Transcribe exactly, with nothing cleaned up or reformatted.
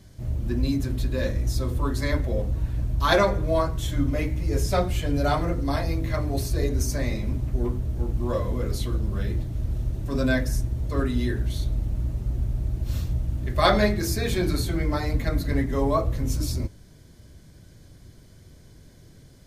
the needs of today. So, for example, I don't want to make the assumption that I'm gonna, my income will stay the same or, or grow at a certain rate for the next thirty years. If I make decisions assuming my income is going to go up consistently,